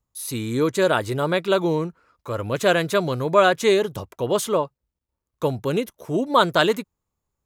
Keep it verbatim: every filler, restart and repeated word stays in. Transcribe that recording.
C. E. ओ. च्या राजिनाम्याक लागून कर्मचाऱ्यांच्या मनोबळाचेर धपको बसलो. कंपनींत खूब मानताले ती